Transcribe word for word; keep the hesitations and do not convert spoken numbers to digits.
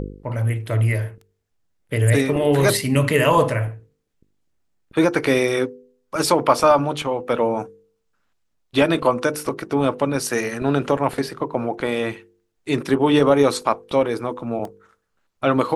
por la virtualidad, pero es Sí, como fíjate, si no queda otra. fíjate que eso pasaba mucho, pero ya en el contexto que tú me pones eh, en un entorno físico, como que contribuye varios factores, ¿no? Como a lo mejor